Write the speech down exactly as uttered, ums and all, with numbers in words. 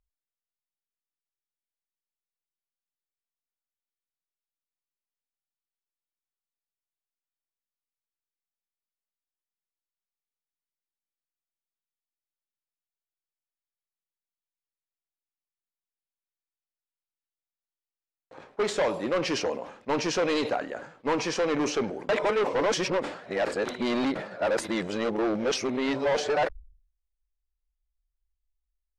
Quei soldi non ci sono, non ci sono in Italia, non ci sono in Lussemburgo. E quelli non ci sono in Arzelli, Arastivs, New Brum, Sumido,